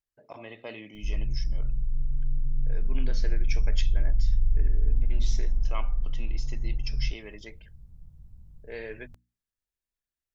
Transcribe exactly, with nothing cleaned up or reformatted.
Amerika ile yürüyeceğini düşünüyorum. Bunun da sebebi çok açık ve net. Birincisi, Trump Putin'in istediği birçok şeyi verecek. Ve